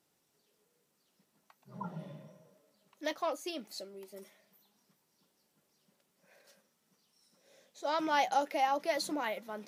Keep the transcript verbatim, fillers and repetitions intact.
And I can't see him for some reason. So I'm like, okay, I'll get some height advantage.